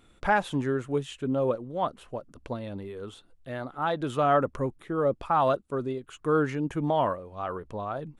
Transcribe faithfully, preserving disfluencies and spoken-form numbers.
Passengers wish to know at once what the plan is, and I desire to procure a pilot for the excursion tomorrow, I replied.